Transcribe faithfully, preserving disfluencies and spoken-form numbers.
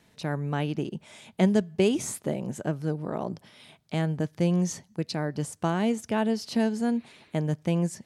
which are mighty, and the base things of the world, and the things which are despised God has chosen, and the things